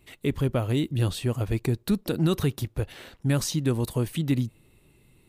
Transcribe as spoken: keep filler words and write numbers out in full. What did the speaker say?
et préparé bien sûr avec toute notre équipe. Merci de votre fidélité.